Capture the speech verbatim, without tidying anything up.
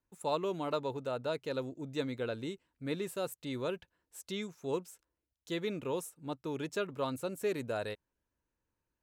Follow ಮಾಡಬಹುದಾದ ಕೆಲವು ಉದ್ಯಮಿಗಳಲ್ಲಿ Melissa Stewart, Steve Forbes, Kevin rose ಮತ್ತು ರಿಚರ್ಡ್ ಬ್ರಾನ್ಸನ್ ಸೇರಿದ್ದಾರೆ.